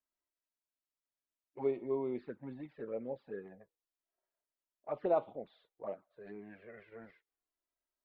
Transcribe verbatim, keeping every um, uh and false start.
Oui, oui, oui, cette musique, c'est vraiment, c'est, ah, c'est la France. Voilà. C'est, je, je-